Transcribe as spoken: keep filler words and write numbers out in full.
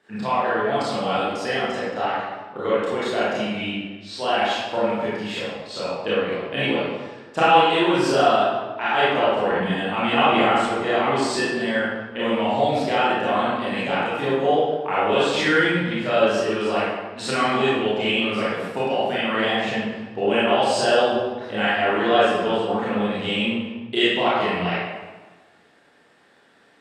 and talk every once in a while, you can stay on TikTok or go to twitch.tv slash From the fifty Show. So there we go. Anyway, Tommy, it was, uh, I felt for you, man. I mean, I'll be honest with you. I was sitting there, and when Mahomes got it done and they got the field goal, I was cheering because it was like just an unbelievable game. It was like a football fan reaction. But when it all settled and I, I realized the Bills weren't going to win the game, it fucking like,